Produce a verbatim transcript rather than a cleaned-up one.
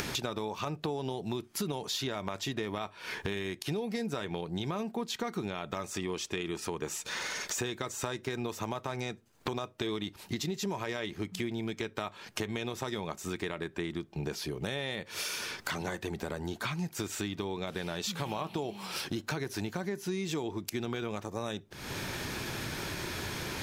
など半島のむっつの市や町では、えー、昨日現在もにまんこ近くが断水をしているそうです。生活再建の妨げとなっており、一日も早い復旧に向けた懸命の作業が続けられているんですよね。考えてみたらにかげつ水道が出ない、しかもあといっかげつにかげつ以上復旧のめどが立たない。